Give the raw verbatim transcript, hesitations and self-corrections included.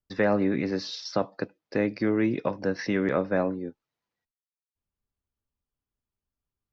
Value is a subcategory of the theory of value.